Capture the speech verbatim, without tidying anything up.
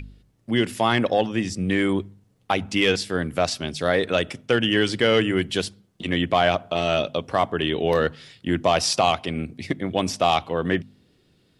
we would find all of these new ideas for investments, right? Like thirty years ago, you would just, you know, you'd buy a, a property, or you would buy stock in, in one stock, or maybe